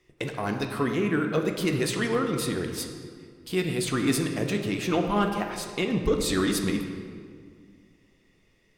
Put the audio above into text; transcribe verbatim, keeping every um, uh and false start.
And I'm the creator of the Kid History Learning Series. Kid History is an educational podcast and book series made